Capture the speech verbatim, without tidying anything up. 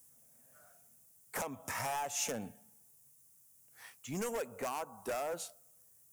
Compassion. Do you know what God does?